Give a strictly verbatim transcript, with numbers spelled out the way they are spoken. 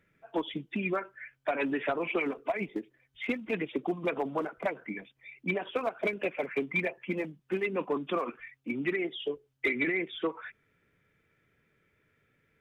positivas para el desarrollo de los países, siempre que se cumpla con buenas prácticas. Y las zonas francas argentinas tienen pleno control, ingreso, egreso,